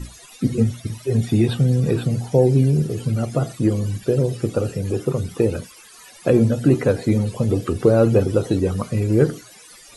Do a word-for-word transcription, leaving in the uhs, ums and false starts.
Y en, sí en sí es un, es un hobby, es una pasión, pero que trasciende fronteras. Hay una aplicación, cuando tú puedas verla, se llama Ever,